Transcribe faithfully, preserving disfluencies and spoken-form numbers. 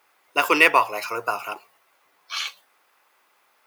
แล้วคุณได้บอกอะไรเขาหรือเปล่าครับ